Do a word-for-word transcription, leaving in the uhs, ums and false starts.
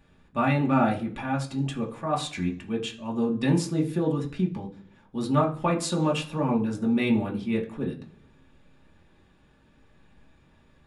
By and by he passed into a cross street which, although densely filled with people, was not quite so much thronged as the main one he had quitted.